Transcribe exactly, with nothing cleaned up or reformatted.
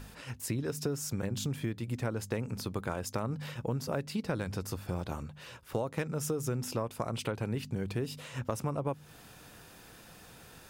Ziel ist es, Menschen für digitales Denken zu begeistern und I T-Talente zu fördern. Vorkenntnisse sind laut Veranstalter nicht nötig, was man aber